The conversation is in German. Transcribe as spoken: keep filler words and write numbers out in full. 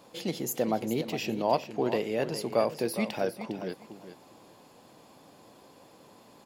Tatsächlich ist der magnetische Nordpol der Erde sogar auf der Südhalbkugel.